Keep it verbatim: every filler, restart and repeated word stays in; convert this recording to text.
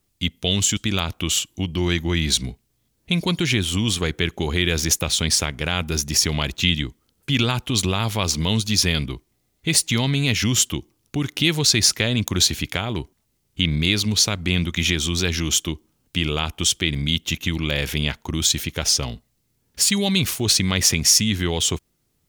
e Pôncio Pilatos o do egoísmo. Enquanto Jesus vai percorrer as estações sagradas de seu martírio, Pilatos lava as mãos dizendo: "Este homem é justo, por que vocês querem crucificá-lo?" E mesmo sabendo que Jesus é justo, Pilatos permite que o levem à crucificação. Se o homem fosse mais sensível ao sofrimento,